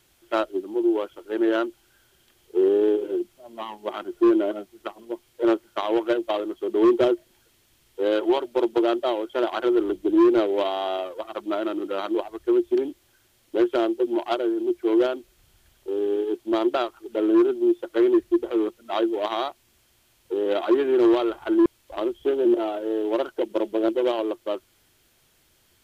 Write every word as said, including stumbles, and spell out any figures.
ciidamadu waa shaqeynayaan الله waxaan rajeynayaa inaan si saxmo inaan si saxmo qayb qaadano soo dhaweyntaas war propaganda oo shalay carrada la geliyayna waa waxaan rabnaa inaan nidhaahno waxba kama jirin meeshaan dad mucaarad ma joogaan ismaandhaaq dhalinyaradii shaqeynaysay dhexdooda ka dhacay buu ahaa ayadiina waa la xaliyay waxaan u sheegaynaa wararka propagandada oo la faafiyay